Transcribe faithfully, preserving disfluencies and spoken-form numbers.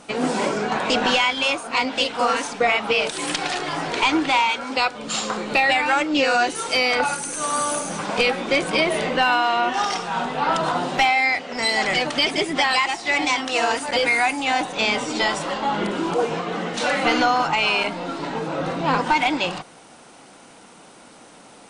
Tibialis anticus brevis. And then the peroneus is, if this is the per, no, no, no. if this is the gastrocnemius, the peroneus is just below a, yeah,